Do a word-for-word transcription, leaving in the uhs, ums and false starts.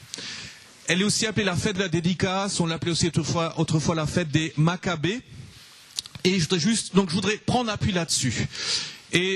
Elle est aussi appelée la fête de la dédicace, on l'appelait aussi autrefois, autrefois la fête des Maccabées. Et je voudrais juste, donc je voudrais prendre appui là-dessus.